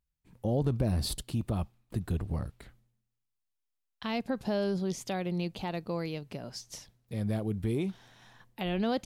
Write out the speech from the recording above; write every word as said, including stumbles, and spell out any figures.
All the best. Keep up the good work. I propose we start a new category of ghosts. And that would be? I don't know what